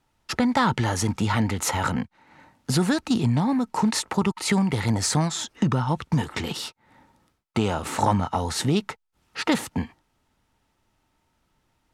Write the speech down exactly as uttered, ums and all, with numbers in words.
Spendabler sind die Handelsherren. So wird die enorme Kunstproduktion der Renaissance überhaupt möglich. Der fromme Ausweg: Stiften.